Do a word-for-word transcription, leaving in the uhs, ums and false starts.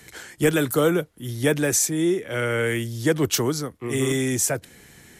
Il y a de l'alcool, il y a de la C, euh, il y a d'autres choses. Mmh. Et ça